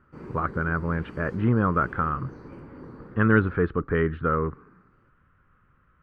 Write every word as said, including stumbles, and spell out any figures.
lockedonavalanche at gmail dot com. And there is a Facebook page, though.